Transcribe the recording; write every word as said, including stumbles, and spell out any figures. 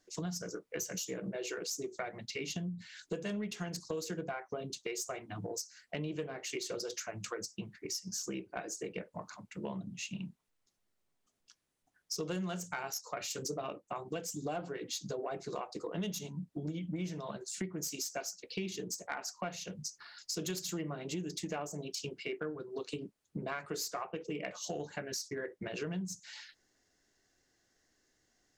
wakefulness as a, essentially a measure of sleep fragmentation, but then returns closer to backline to baseline levels and even actually shows a trend towards increasing sleep as they get more comfortable in the machine. So then let's ask questions about, um, let's leverage the wide field optical imaging le- regional and frequency specifications to ask questions. So just to remind you, the two thousand eighteen paper, when looking macroscopically at whole hemispheric measurements,